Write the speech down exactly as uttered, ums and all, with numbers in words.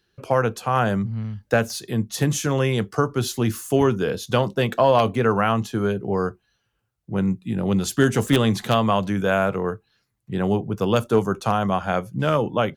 part of time mm-hmm. that's intentionally and purposely for this. Don't think, oh, I'll get around to it, or when, you know, when the spiritual feelings come, I'll do that, or, you know, with the leftover time I'll have. No, like